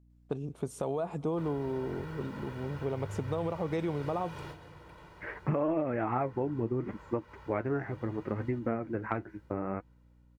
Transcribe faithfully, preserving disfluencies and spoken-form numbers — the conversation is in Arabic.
في ال- في السواح دول و... وال- ولما كسبناهم راحوا جريوا من الملعب. اه يا عم، هم دول بالظبط. وبعدين احنا كنا مترهنين بقى قبل الحجز،